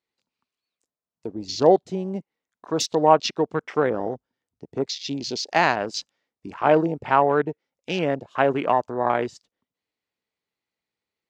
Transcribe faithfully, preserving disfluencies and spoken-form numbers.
The resulting Christological portrayal depicts Jesus as the highly empowered and highly authorized